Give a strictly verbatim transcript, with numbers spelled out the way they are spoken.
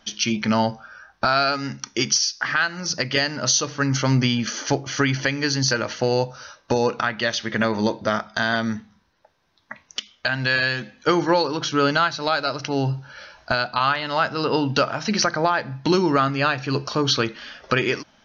cheek and all. Um, its hands, again, are suffering from the f three fingers instead of four, but I guess we can overlook that. Um, and uh, overall, it looks really nice. I like that little uh, eye, and I like the little, I think it's like a light blue around the eye if you look closely, but it, it